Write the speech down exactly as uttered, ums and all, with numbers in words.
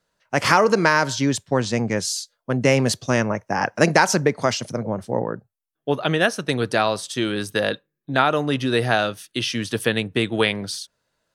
Like, how do the Mavs use Porzingis when Dame is playing like that? I think that's a big question for them going forward. Well, I mean, that's the thing with Dallas too, is that not only do they have issues defending big wings,